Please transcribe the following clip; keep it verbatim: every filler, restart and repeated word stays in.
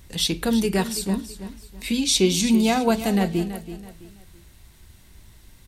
chez Comme des garçons, puis chez Junya Watanabe.